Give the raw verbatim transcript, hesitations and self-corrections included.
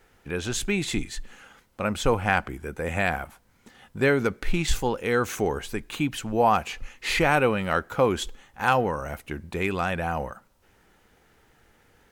as a species, but I'm so happy that they have. They're the peaceful air force that keeps watch, shadowing our coast hour after daylight hour.